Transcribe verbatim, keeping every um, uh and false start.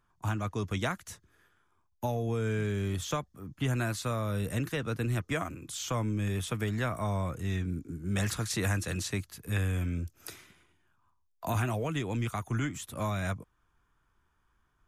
og han var gået på jagt. Og øh, så bliver han altså angrebet af den her bjørn, som øh, så vælger at øh, maltraktere hans ansigt. Øh, og han overlever mirakuløst og er